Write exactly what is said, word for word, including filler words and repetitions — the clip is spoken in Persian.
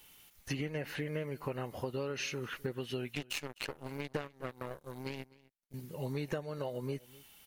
دیگه نفرین نمی کنم، خدا رو شکر، به بزرگی شکر که امیدم و ناامید امیدم و ناامید